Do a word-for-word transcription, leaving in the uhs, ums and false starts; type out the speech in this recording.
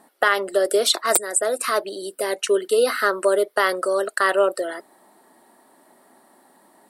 بنگلادش از نظر طبیعی در جلگه هموار بنگال قرار دارد.